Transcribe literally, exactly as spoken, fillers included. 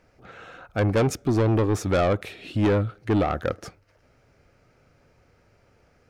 ein ganz besonderes Werk hier gelagert.